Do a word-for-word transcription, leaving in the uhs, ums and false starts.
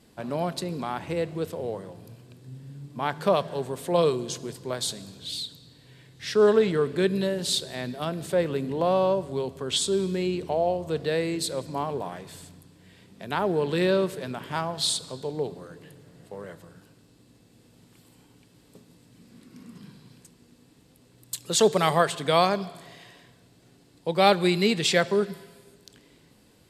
anointing my head with oil. My cup overflows with blessings. Surely your goodness and unfailing love will pursue me all the days of my life, and I will live in the house of the Lord forever. Let's open our hearts to God. Oh God, we need a shepherd.